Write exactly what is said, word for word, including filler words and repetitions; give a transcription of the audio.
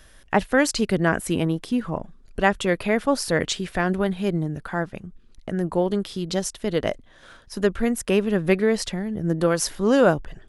At first he could not see any keyhole, but after a careful search he found one hidden in the carving, and the golden key just fitted it. So the prince gave it a vigorous turn, and the doors flew open.